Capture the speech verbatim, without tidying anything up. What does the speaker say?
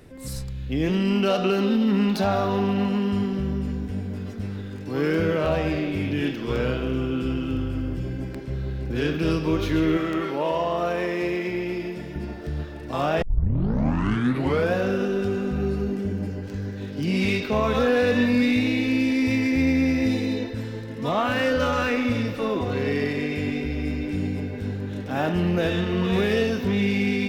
In Dublin town, where I did dwell, lived a butcher boy, I did well. He courted me, my life away, and then with me